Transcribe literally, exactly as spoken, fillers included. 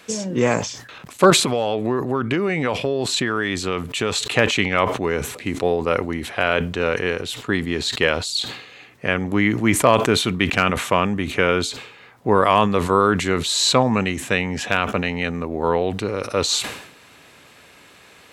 Yes. yes. First of all, we're we're doing a whole series of just catching up with people that we've had uh, as previous guests. And we, we thought this would be kind of fun because we're on the verge of so many things happening in the world, uh,